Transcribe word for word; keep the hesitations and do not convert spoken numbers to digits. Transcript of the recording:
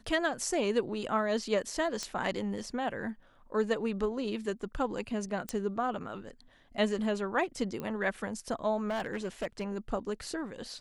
cannot say that we are as yet satisfied in this matter, or that we believe that the public has got to the bottom of it, as it has a right to do in reference to all matters affecting the public service.